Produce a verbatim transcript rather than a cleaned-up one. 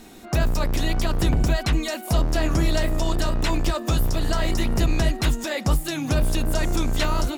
Wer verklickert im Wetten jetzt, ob dein Real Life oder Bunker, wirst beleidigt im Endeffekt. Was in Rap steht seit fünf Jahren,